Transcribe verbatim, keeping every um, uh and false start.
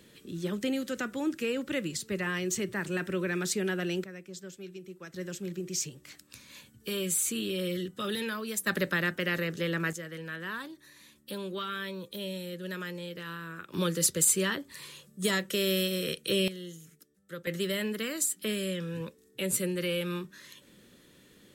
I ja ho teniu tot a punt. Què heu previst per a encetar la programació nadalenca d'aquest dos mil vint-i-quatre dos mil vint-i-cinc? Eh, sí, el Poble Nou ja està preparat per a rebre la màgia del Nadal, enguany eh, d'una manera molt especial, ja que el proper divendres eh, encendrem